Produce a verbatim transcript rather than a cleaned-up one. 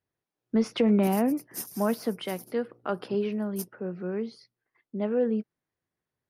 Mister Nairn, more subjective, occasionally perverse, never leaves